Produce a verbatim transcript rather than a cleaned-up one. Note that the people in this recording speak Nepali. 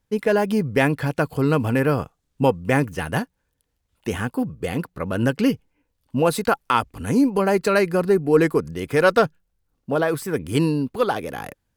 का लागि ब्याङ्क खाता खोल्न भनेर म ब्याङ्क जाँदा त्यहाँको ब्याङ्क प्रबन्धकले मसित आफ्नै बढाइचढाइ गर्दै बोलेको देखेर त मलाई उसित घिन पो लागेर आयो।